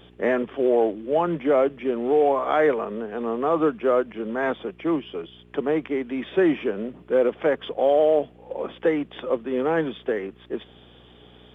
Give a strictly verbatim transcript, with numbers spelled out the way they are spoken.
And for one judge in Rhode Island and another judge in Massachusetts to make a decision that affects all states of the United States, it's